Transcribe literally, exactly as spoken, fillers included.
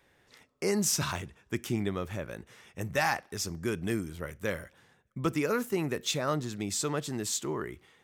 inside the kingdom of heaven. And that is some good news right there. But the other thing that challenges me so much in this story